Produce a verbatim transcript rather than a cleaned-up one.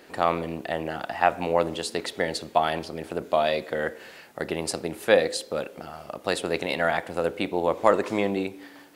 come and, and uh, have more than just the experience of buying something for their bike or, or getting something fixed, but uh, a place where they can interact with other people who are part of the community,